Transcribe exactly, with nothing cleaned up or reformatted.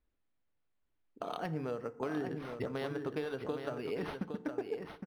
Ay, ni me lo recuerdes. Ya mañana me toca ir a la escuela otra vez.